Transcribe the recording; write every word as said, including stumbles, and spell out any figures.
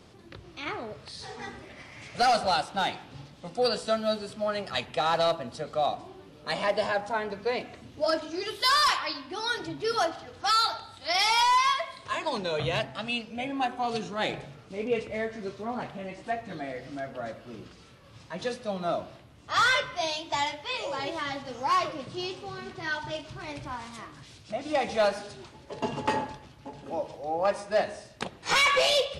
Ouch. That was last night. Before the sun rose this morning, I got up and took off. I had to have time to think. What did you decide? Are you going to do as your father says? I don't know yet. I mean, maybe my father's right. Maybe as heir to the throne, I can't expect to marry whomever I please. I just don't know. I think that if anybody has the right to choose for himself a prince on a house. Maybe I just... Well, what's this? Happy